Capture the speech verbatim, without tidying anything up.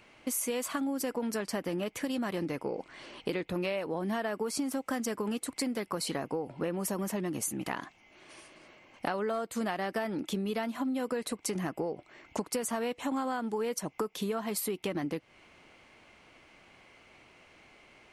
서비스의 상호 제공 절차 등의 틀이 마련되고 이를 통해 원활하고 신속한 제공이 촉진될 것이라고 외무성은 설명했습니다. 아울러 두 나라 간 긴밀한 협력을 촉진하고 국제사회 평화와 안보에 적극 기여할 수 있게 만들